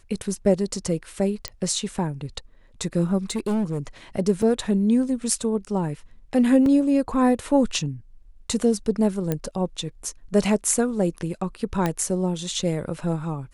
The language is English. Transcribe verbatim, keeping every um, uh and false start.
It was better to take fate as she found it, to go home to England and devote her newly restored life and her newly acquired fortune to those benevolent objects that had so lately occupied so large a share of her heart.